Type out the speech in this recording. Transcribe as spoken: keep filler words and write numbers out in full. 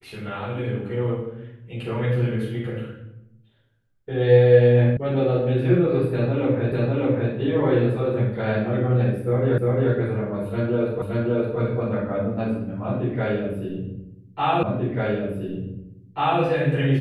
¿Opcional o qué? ¿O en qué momento se lo explican? Eh, bueno, las misiones usted hace el objetivo y eso desencadena algo en la historia, historia que se lo muestran ya después, muestran ya después cuando acaban una cinemática y así, cinemática y así. Ah, o sea, entre mis